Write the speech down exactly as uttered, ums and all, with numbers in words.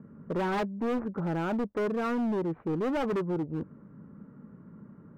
रात दीस घरा भितर रावन निरशेली बाबडी भुरगीं.